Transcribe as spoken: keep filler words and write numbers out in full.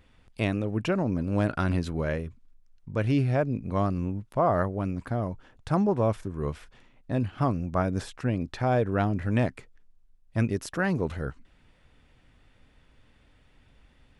And the gentleman went on his way, but he hadn't gone far when the cow tumbled off the roof and hung by the string tied round her neck, and it strangled her.